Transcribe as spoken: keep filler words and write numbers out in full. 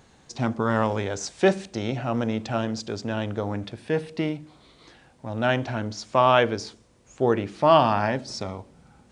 temporarily as fifty. How many times does nine go into fifty? Well, nine times five is forty-five, so